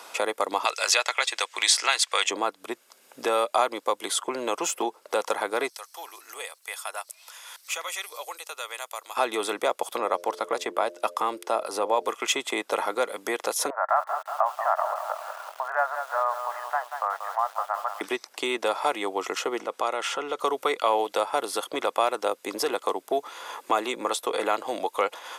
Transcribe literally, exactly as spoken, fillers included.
چارې پر مهال زیاته کړه چې د پولیس لاینز په جماعت برید د آرمي پبلک سکول نه وروستو د ترهګرۍ تر ټولو لویه پیښه ده. شهباز شریف غونډې ته د وینا پر مهال یو ځل بیا پوښتنه راپورته کړه چې باید اقام ته ځواب ورکړل شي چې ترهګر بیرته څنګه راغی او چا راوسته. وزیر اعظم د پولیس لاین په جماعت په ځانمرګي برید کې د هر یو وژل شوي لپاره شل لکه روپۍ او د هر زخمی لپاره د پنځه لکه روپو مالی مرستو اعلان هم وکړ.